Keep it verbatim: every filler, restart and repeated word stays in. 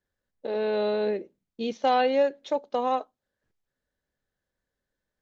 Ee, İsa'yı çok daha